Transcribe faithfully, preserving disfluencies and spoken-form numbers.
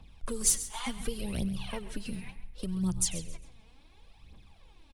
grows heavier and heavier, he muttered.